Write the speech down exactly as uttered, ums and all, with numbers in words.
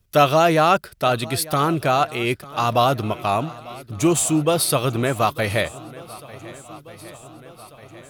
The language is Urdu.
تغایاک تاجکستان کا ایک آباد مقام جو صوبہ سغد میں واقع ہے.